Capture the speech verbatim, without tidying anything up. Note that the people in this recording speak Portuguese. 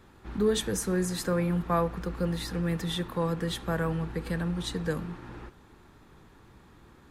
Duas pessoas estão em um palco tocando instrumentos de cordas para uma pequena multidão.